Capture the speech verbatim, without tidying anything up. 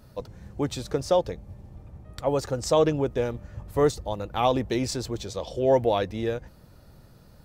which is consulting. I was consulting with them first on an hourly basis, which is a horrible idea.